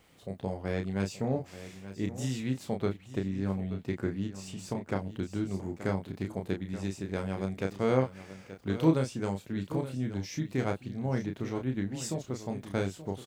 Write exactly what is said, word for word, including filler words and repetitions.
sont en réanimation et dix-huit sont hospitalisés en unité Covid. six cent quarante-deux nouveaux cas ont été comptabilisés ces dernières vingt-quatre heures. Le taux d'incidence, lui, continue de chuter rapidement. Il est aujourd'hui de huit cent soixante-treize pour